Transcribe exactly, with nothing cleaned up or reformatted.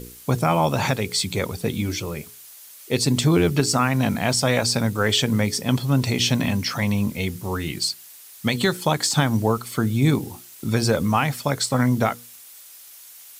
without all the headaches you get with it usually. Its intuitive design and S I S integration makes implementation and training a breeze. Make your flex time work for you. Visit my flex learning dot com.